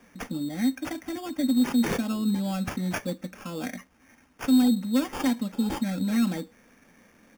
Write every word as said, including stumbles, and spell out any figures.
between there because I kind of want there to be some subtle nuances with the color. So my brush application right now, my